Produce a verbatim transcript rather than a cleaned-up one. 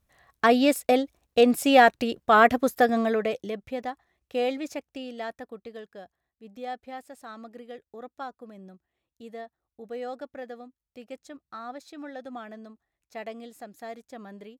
I S L, N C R T പാഠപുസ്തകങ്ങളുടെ ലഭ്യത കേൾവിശക്തിയില്ലാത്ത കുട്ടികൾക്ക് വിദ്യാഭ്യാസ സാമഗ്രികൾ ഉറപ്പാക്കുമെന്നും ഇത് ഉപയോഗപ്രദവും തികച്ചും ആവശ്യമുള്ളതുമാണെന്നും ചടങ്ങിൽ സംസാരിച്ച മന്ത്രി